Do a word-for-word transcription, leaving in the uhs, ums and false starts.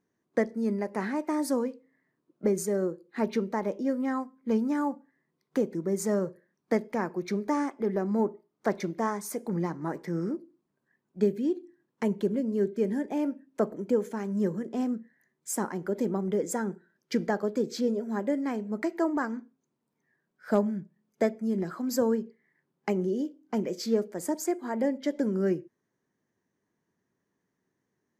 Tất nhiên là cả hai ta rồi. Bây giờ hai chúng ta đã yêu nhau, lấy nhau. Kể từ bây giờ, tất cả của chúng ta đều là một và chúng ta sẽ cùng làm mọi thứ. David, anh kiếm được nhiều tiền hơn em và cũng tiêu pha nhiều hơn em. Sao anh có thể mong đợi rằng chúng ta có thể chia những hóa đơn này một cách công bằng? Không, tất nhiên là không rồi. Anh nghĩ anh đã chia và sắp xếp hóa đơn cho từng người.